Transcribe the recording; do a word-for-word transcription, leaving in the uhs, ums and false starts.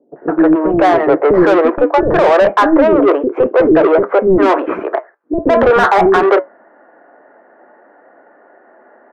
a classificare nel sole ventiquattro ore ha tre indirizzi e esperienze nuovissime. La prima è Under